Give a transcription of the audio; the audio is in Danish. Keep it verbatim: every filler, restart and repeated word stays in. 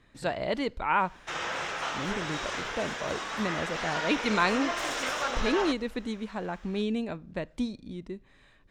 så er det bare nogen, der løber efter en bold. Men altså, der er rigtig mange penge i det, fordi vi har lagt mening og værdi i det.